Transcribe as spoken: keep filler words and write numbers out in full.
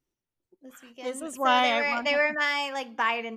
this weekend. This is so why they were, I they were my like Biden